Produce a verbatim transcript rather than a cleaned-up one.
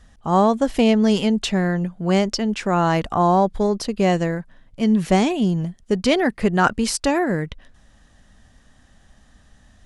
All the family in turn went and tried, all pulled together. In vain! The dinner could not be stirred.